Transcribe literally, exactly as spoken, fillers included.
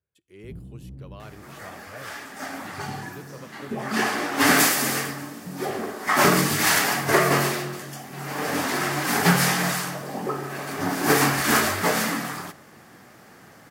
ایک خوشگوار انکشاف ہے جس کی مجھے توقع نہیں تھی۔